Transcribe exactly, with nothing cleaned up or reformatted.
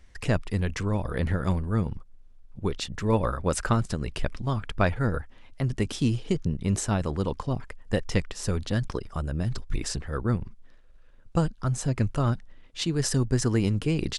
kept in a drawer in her own room, which drawer was constantly kept locked by her and the key hidden inside the little clock that ticked so gently on the mantelpiece in her room. But on second thought, she was so busily engaged